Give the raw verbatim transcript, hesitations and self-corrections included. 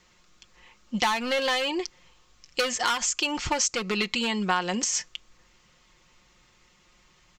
Diagonal line is asking for stability and balance.